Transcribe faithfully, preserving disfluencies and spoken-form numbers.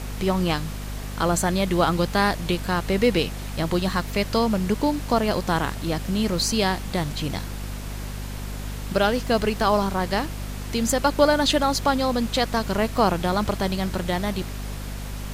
Pyongyang. Alasannya dua anggota D K P B B yang punya hak veto mendukung Korea Utara, yakni Rusia dan China. Beralih ke berita olahraga, tim sepak bola nasional Spanyol mencetak rekor dalam pertandingan perdana di